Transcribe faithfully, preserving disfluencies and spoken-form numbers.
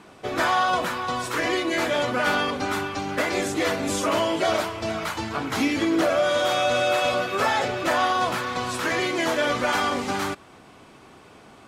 Now, spin it around, and it's getting stronger. I'm giving love right now, spin it around.